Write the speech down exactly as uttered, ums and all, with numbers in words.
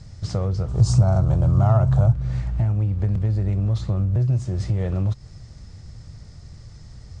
Episodes of Islam in America, and we've been visiting Muslim businesses here in the Muslim